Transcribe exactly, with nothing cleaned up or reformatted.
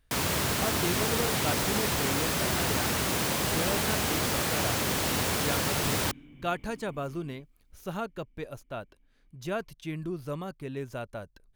हा टेबलवर काठीने ठेवण्यात येणाऱ्या खेळाचा एक प्रकार आहे, ज्यामध्ये काठाच्या बाजूने सहा कप्पे असतात, ज्यात चेंडू जमा केले जातात.